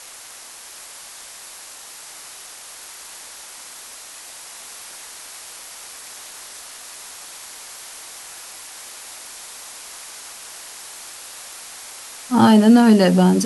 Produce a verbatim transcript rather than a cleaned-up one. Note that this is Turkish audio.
Aynen öyle bence.